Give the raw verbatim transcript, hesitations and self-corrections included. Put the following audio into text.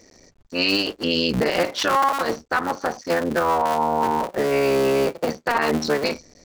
Sí, y de hecho estamos haciendo eh, esta entrevista